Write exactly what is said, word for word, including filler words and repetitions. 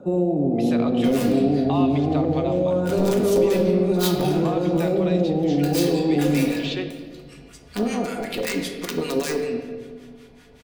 Misal atıyorum A miktar param var. Benim o A miktar para için düşündüğüm benim bir şey. Aa, I can age put it on the light.